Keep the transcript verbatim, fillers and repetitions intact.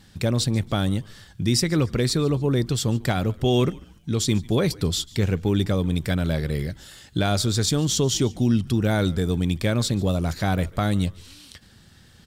en España, dice que los precios de los boletos son caros por los impuestos que República Dominicana le agrega. La Asociación Sociocultural de Dominicanos en Guadalajara, España,